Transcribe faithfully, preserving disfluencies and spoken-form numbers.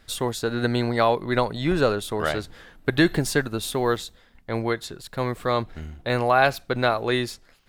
source. That doesn't mean we all we don't use other sources, right. but do consider the source in which it's coming from. Mm-hmm. And last but not least,